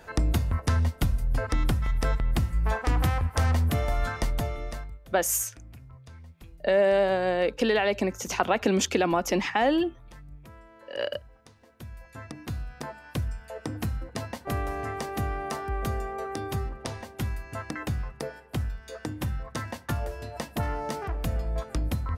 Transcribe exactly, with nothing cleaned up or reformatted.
بس أه كل اللي عليك انك تتحرك، المشكلة ما تنحل. أه